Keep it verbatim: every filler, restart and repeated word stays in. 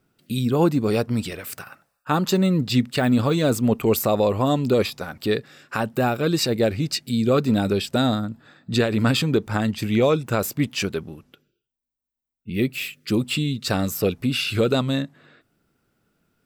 ایرادی باید میگرفتن. همچنین جیبکنی هایی از موتور سوارها هم داشتن که حداقلش اگر هیچ ایرادی نداشتن جریمهشون به پنج ریال تثبیت شده بود. یک جوکی چند سال پیش یادمه